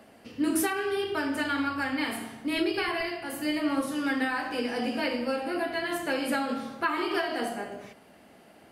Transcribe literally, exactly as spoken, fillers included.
नुकसानही पंचनामा करण्यास नेहमी कार्यरत असलेले महसूल मंडळातील अधिकारी वर्ग घटनास्थळी जाऊन पाहणी करत असतात।